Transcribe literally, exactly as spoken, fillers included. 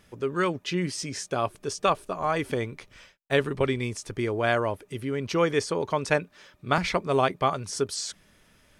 The real juicy stuff, the stuff that I think everybody needs to be aware of. If you enjoy this sort of content, mash up the like button, subscribe